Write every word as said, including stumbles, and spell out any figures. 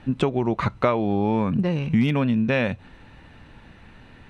쪽으로 가까운 네. 유인원인데